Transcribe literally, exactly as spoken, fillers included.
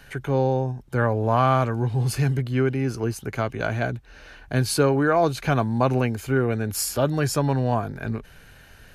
There are a lot of rules ambiguities, at least in the copy I had. And so we were all just kind of muddling through, and then suddenly someone won. And